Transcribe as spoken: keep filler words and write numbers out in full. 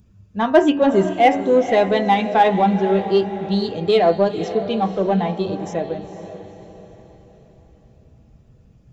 Number sequence is S two seven nine five one zero eight B and date of birth is fifteenth October nineteen eighty-seven.